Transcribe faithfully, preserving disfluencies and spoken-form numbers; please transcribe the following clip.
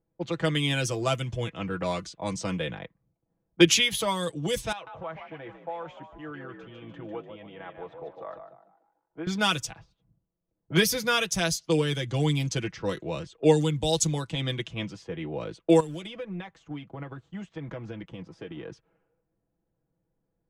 Colts are coming in as eleven-point underdogs on Sunday night. The Chiefs are, without question, a far superior team to what the Indianapolis Colts are. This is not a test. This is not a test the way that going into Detroit was, or when Baltimore came into Kansas City was, or what even next week whenever Houston comes into Kansas City is.